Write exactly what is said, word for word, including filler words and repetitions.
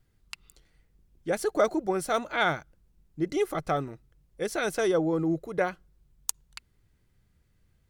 Yɛse Kwaku Bonsam a ne din fata no, ɛsiane sɛ yɛwɔ no wukuda.